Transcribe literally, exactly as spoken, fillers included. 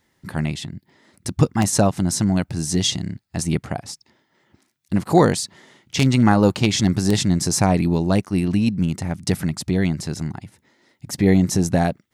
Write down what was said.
incarnation, to put myself in a similar position as the oppressed. And of course, changing my location and position in society will likely lead me to have different experiences in life, experiences that